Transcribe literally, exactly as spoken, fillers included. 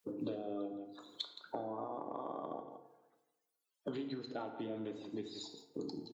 the uh, reduced R P M with, with